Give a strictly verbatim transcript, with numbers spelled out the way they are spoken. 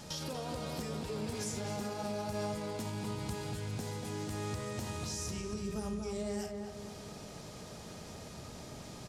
чтоб вернуться. Силы во мне.